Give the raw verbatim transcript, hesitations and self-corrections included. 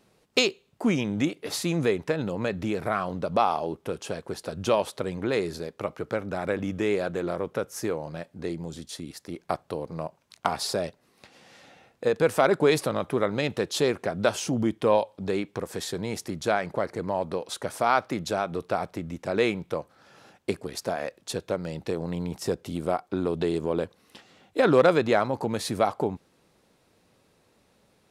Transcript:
E quindi si inventa il nome di roundabout, cioè questa giostra inglese, proprio per dare l'idea della rotazione dei musicisti attorno a sé. Eh, per fare questo naturalmente cerca da subito dei professionisti già in qualche modo scafati, già dotati di talento, e questa è certamente un'iniziativa lodevole. E allora vediamo come si va con